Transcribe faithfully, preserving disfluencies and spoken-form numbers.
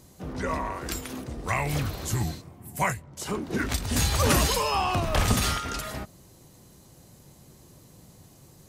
Die. Round two. Fight.